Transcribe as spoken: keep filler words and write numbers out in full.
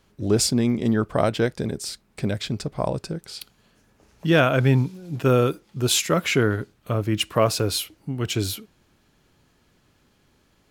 listening in your project and its connection to politics? Yeah, I mean, the the structure of each process, which is